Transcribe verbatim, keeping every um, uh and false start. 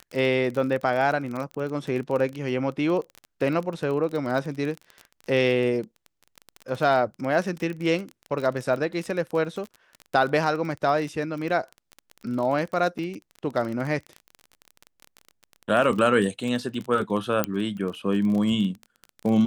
eh, donde pagaran y no las pude conseguir por X o Y motivo, tenlo por seguro que me voy a sentir, eh, o sea, me voy a sentir bien, porque a pesar de que hice el esfuerzo, tal vez algo me estaba diciendo, mira, no es para ti, tu camino es este. Claro, claro, y es que en ese tipo de cosas, Luis, yo soy muy, como,